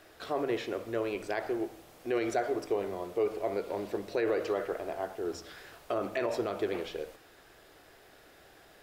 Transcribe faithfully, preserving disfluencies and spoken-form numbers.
combination of knowing exactly knowing exactly what's going on, both on the on from playwright, director, and actors, um, and also not giving a shit.